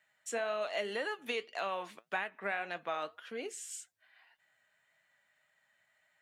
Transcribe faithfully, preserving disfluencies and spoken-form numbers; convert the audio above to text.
So, a little bit of background about Chris.